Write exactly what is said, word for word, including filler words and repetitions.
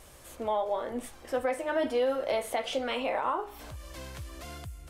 small ones. So first thing I'm gonna do is section my hair off.